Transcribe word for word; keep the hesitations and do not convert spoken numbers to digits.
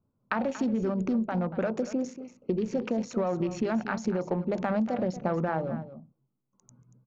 Ha recibido un tímpano prótesis y dice que su audición ha sido completamente restaurado.